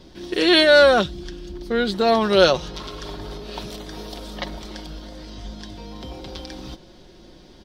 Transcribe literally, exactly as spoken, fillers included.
Yeah, first down rail.